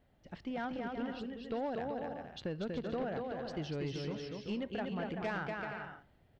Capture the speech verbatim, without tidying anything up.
Αυτοί οι άνθρωποι που είναι τώρα, στο εδώ και τώρα, στη ζωή σου, είναι πραγματικά